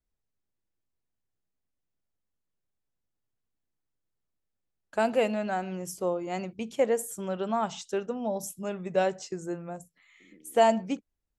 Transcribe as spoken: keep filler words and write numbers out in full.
Kanka en önemlisi o. Yani bir kere sınırını aştırdın mı o sınır bir daha çizilmez. Sen bir